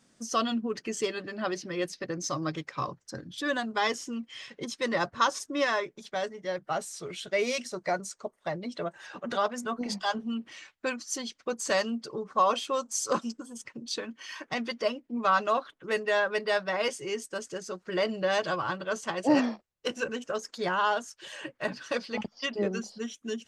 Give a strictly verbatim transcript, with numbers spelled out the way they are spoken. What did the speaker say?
Sonnenhut gesehen und den habe ich mir jetzt für den Sommer gekauft. So einen schönen weißen. Ich finde, er passt mir. Ich weiß nicht, der passt so schräg, so ganz kopfrein nicht. Aber und drauf ist noch gestanden fünfzig Prozent U V-Schutz und das ist ganz schön. Ein Bedenken war noch, wenn der, wenn der weiß ist, dass der so blendet, aber andererseits ist er nicht aus Glas. Er reflektiert mir das Licht nicht.